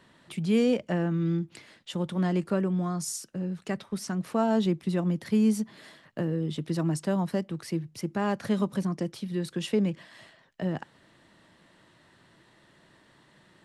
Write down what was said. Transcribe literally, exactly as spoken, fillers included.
étudié. Euh, je suis retournée à l'école au moins euh, quatre ou cinq fois. J'ai plusieurs maîtrises. Euh, j'ai plusieurs masters en fait. Donc, c'est, c'est pas très représentatif de ce que je fais. Mais euh,